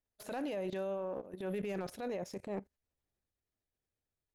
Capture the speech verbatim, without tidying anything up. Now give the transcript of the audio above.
Australia y yo, yo vivía en Australia, así que